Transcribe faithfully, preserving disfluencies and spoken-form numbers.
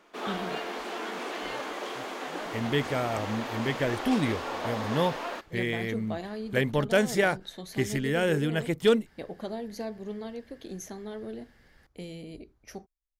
en beca en beca de estudio, digamos, ¿no? Eh, la importancia que se le da desde una gestión.